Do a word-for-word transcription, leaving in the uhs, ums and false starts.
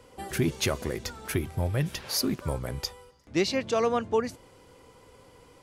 Treat chocolate, treat moment, sweet moment. দেশের চলমান পরিস্থিতি